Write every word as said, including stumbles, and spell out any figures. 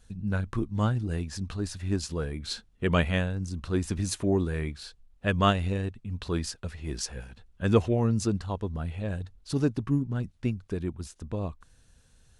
And I put my legs in place of his legs, and my hands in place of his forelegs, and my head in place of his head, and the horns on top of my head, so that the brute might think that it was the buck.